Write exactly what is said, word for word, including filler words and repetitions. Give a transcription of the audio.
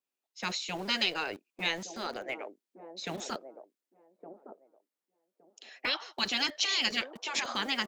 小熊的那个原色的那种熊色。然后我觉得这个就就是和那个